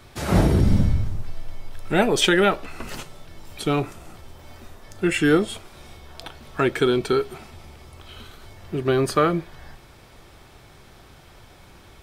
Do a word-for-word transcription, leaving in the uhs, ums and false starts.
Alright, let's check it out. So, there she is. Already cut into it. There's my inside.